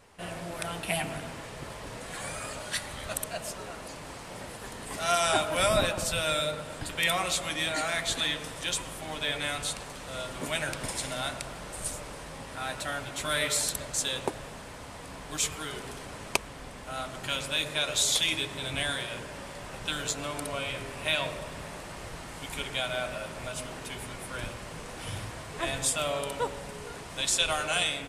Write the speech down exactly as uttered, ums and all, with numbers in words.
Award on camera. uh, well, it's uh, to be honest with you, I actually just before they announced uh, the winner tonight, I turned to Trace and said, "We're screwed uh, because they've got us seated in an area that there is no way in hell we could have got out of unless we were Two Foot Fred." And so they said our name.